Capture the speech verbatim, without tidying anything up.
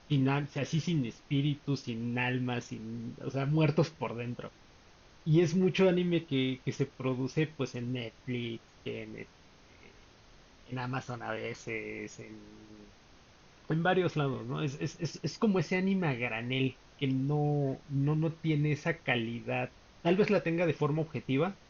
sin, al- o sea, así sin espíritu, sin alma, sin, o sea, muertos por dentro. Y es mucho anime que, que se produce pues en Netflix, en, este, en Amazon a veces, en, en varios lados, ¿no? Es, es, es, es como ese anime a granel que no, no, no tiene esa calidad. Tal vez la tenga de forma objetiva,